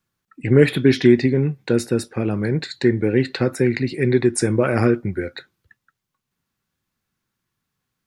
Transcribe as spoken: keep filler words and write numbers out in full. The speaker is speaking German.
Ich möchte bestätigen, dass das Parlament den Bericht tatsächlich Ende Dezember erhalten wird.